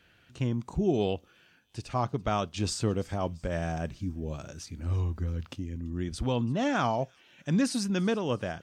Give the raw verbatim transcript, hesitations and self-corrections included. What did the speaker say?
It became cool to talk about just sort of how bad he was. You know, oh, God, Keanu Reeves. Well, now, and this was in the middle of that,